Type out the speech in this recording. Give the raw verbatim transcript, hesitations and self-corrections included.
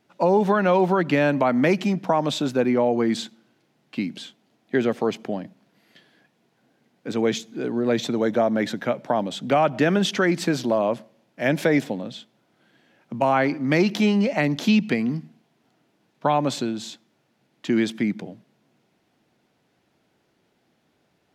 over and over again by making promises that he always keeps. Here's our first point as it relates to the way God makes a promise. God demonstrates his love and faithfulness by making and keeping promises to his people.